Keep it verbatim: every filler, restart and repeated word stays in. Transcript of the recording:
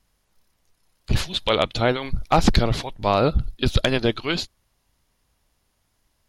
Die Fußballabteilung Asker Fotball ist eine der größten